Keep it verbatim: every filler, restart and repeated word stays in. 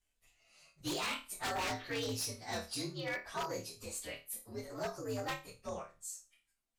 The Act allowed creation of junior college districts with locally elected boards.